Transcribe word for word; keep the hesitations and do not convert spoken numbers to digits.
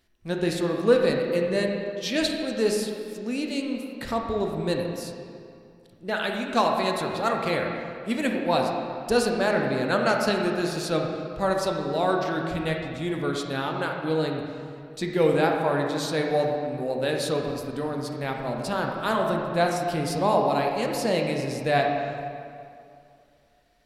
that they sort of live in. And then just for this fleeting couple of minutes, now you can call it fan service, I don't care. Even if it was, it doesn't matter to me. And I'm not saying that this is some part of some larger connected universe now. I'm not willing to go that far to just say, well, well, this opens the door and this can happen all the time. I don't think that that's the case at all. What I am saying is, is that